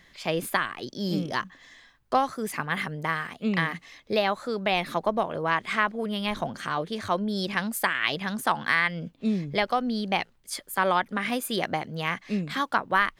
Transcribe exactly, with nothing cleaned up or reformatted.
ใช้สายอีกอ่ะก็คือสามารถทำได้อ่ะแล้วคือแบรนด์เขาก็บอกเลยว่าถ้าพูดง่ายๆของเขาที่เขามีทั้งสายทั้งสองอันแล้วก็มีแบบสล็อตมาให้เสียบแบบเนี้ยเท่ากับว่า